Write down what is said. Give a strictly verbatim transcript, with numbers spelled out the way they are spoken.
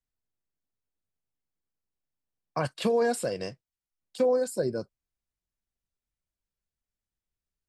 あ、京野菜ね。京野菜だ。